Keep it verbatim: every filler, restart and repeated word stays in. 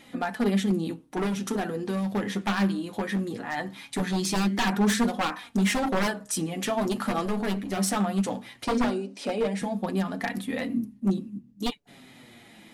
吧，特别是你不论是住在伦敦或者是巴黎或者是米兰，就是一些大都市的话，你生活了几年之后，你可能都会比较向往一种偏向于田园生活那样的感觉。你你